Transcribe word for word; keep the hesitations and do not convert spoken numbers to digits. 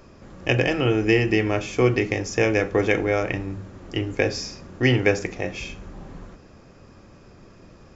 at the end of the day they must show they can sell their project well and invest reinvest the cash